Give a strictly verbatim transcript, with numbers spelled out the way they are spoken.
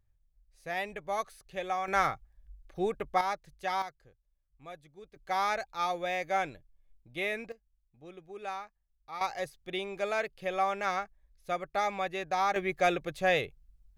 Sandbox खेलौना, footpath चाक, मजगूत कार आ वैगन, गेन्द, बुलबुला आ स्प्रिंकलर खेलौना सबटा मजेदार विकल्प छै।